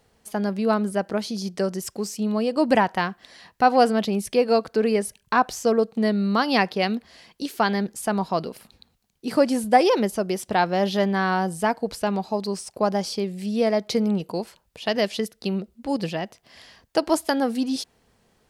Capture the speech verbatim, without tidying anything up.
Postanowiłam zaprosić do dyskusji mojego brata, Pawła Zmaczyńskiego, który jest absolutnym maniakiem i fanem samochodów. I choć zdajemy sobie sprawę, że na zakup samochodu składa się wiele czynników, przede wszystkim budżet, to postanowiliśmy